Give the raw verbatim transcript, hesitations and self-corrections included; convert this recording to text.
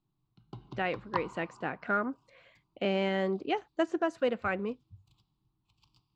diet for great sex dot com. And yeah, that's the best way to find me.